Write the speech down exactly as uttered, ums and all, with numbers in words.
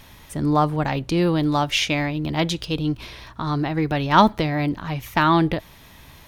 and love what I do and love sharing and educating um, everybody out there. And I found